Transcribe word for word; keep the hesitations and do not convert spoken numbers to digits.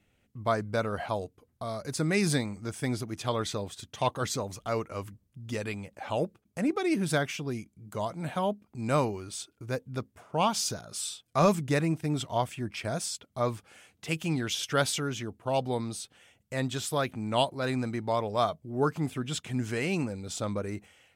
by better help. Uh, it's amazing the things that we tell ourselves to talk ourselves out of getting help. Anybody who's actually gotten help knows that the process of getting things off your chest, of taking your stressors, your problems, and just like not letting them be bottled up, working through just conveying them to somebody,